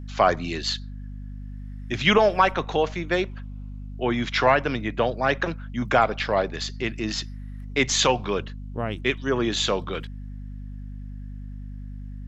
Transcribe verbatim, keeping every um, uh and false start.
five years. If you don't like a coffee vape, or you've tried them and you don't like them, you got to try this. It is, it's so good. Right. It really is so good.